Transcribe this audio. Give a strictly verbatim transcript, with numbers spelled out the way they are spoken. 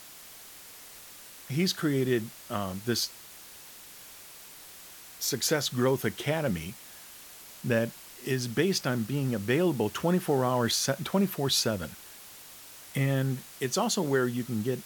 he's created um, this Success Growth Academy that is based on being available twenty-four hours, twenty-four seven. And it's also where you can get